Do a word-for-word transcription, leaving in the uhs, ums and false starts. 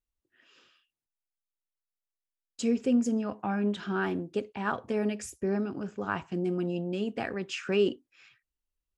Do things in your own time. Get out there and experiment with life. And then when you need that retreat,